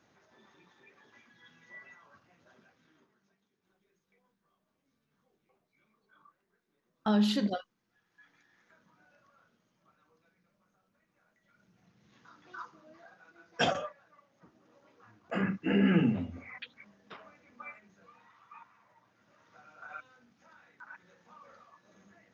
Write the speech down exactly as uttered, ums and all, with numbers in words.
呃，是的。